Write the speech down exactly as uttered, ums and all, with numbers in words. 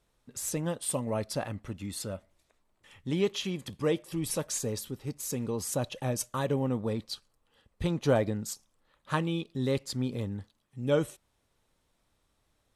singer, songwriter, and producer. Lee achieved breakthrough success with hit singles such as I Don't Wanna Wait, Pink Dragons, Honey Let Me In, No